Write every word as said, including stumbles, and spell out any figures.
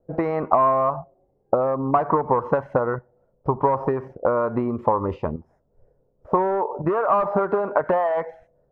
contain a, a microprocessor to process uh, the information. So there are certain attacks